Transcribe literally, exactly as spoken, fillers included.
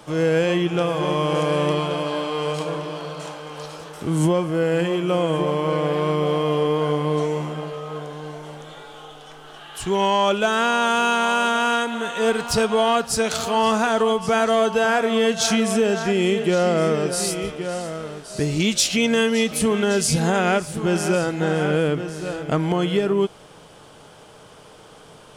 ويلا وويلا تو عالم ارتباط خواهر و برادر یه چیز دیگه است، به هیچ کی نمیتونست حرف بزنه، اما یه روز